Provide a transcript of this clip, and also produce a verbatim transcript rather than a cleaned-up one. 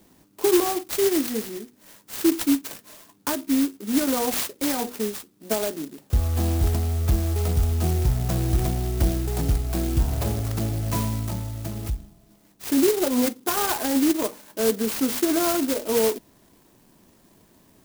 Comment tuer Jésus? Sous-titre, abus, violence et emprise dans la Bible. Ce livre n'est pas un livre euh, de sociologue. Euh,